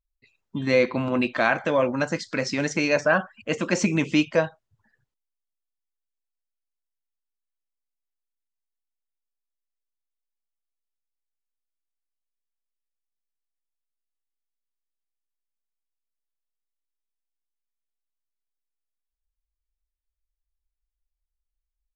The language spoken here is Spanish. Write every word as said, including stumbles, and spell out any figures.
de comunicarte o algunas expresiones que digas, ah, ¿esto qué significa?